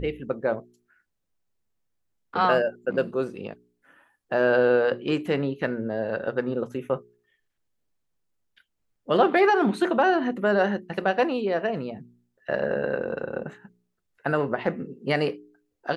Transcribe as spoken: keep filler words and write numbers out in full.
تلاقيه في الباك جراوند، اه فده فده الجزء يعني. آه ايه تاني كان آه، اغاني لطيفه. والله بعيد عن الموسيقى بقى، هتبقى هتبقى اغاني اغاني يعني. آه انا بحب يعني